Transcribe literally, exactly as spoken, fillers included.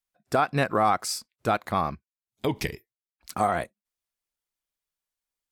dot net rocks dot com. Okay. All right.